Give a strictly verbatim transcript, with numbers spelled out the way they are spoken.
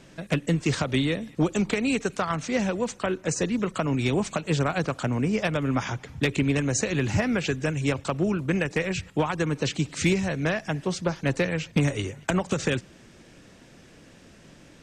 الانتخابية وإمكانية الطعن فيها وفق الأساليب القانونية وفق الإجراءات القانونية أمام المحاكم، لكن من المسائل الهامة جدا هي القبول بالنتائج وعدم التشكيك فيها ما أن تصبح نتائج نهائية. النقطة الثالثة